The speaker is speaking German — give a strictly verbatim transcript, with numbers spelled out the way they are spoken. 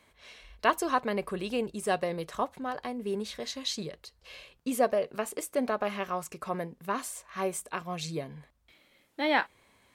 Dazu hat meine Kollegin Isabel Metrop mal ein wenig recherchiert. Isabel, was ist denn dabei herausgekommen? Was heißt arrangieren? Naja,